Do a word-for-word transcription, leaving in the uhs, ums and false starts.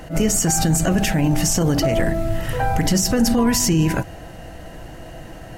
the assistance of a trained facilitator. Participants will receive a